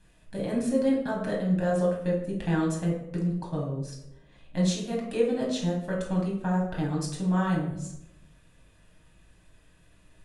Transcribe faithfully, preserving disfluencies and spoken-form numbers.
The incident of the embezzled fifty pounds had been closed, and she had given a check for twenty-five pounds to Myers.